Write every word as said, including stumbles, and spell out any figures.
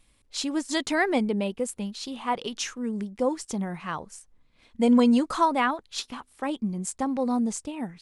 She was determined to make us think she had a truly ghost in her house. Then when you called out, she got frightened and stumbled on the stairs.